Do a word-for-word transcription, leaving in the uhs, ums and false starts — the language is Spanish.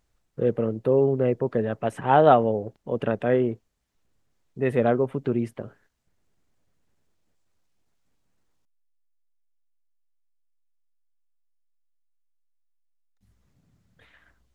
De pronto una época ya pasada o, o trata de, de ser algo futurista.